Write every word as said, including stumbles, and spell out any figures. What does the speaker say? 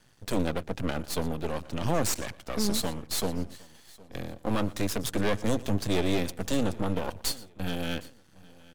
tunga departement som Moderaterna har släppt. Alltså som, som eh, om man till exempel skulle räkna ihop de tre regeringspartiernas mandat eh,